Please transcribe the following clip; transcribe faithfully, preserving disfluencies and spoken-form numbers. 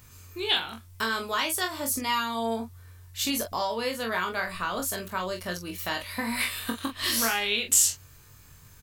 Yeah. Um, Liza has now... She's always around our house, and probably because we fed her. Right.